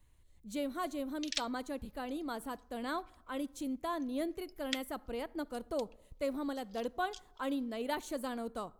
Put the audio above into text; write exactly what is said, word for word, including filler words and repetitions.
जेव्हा जेव्हा मी कामाच्या ठिकाणी माझा तणाव आणि चिंता नियंत्रित करण्याचा प्रयत्न करतो तेव्हा मला दडपण आणि नैराश्य जाणवतं.